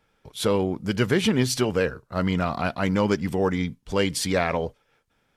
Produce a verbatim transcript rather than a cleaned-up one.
So the division is still there. I mean, I, I know that you've already played Seattle.